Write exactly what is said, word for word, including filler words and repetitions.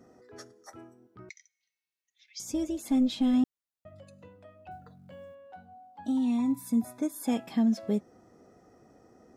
For Susie Sunshine. And since this set comes with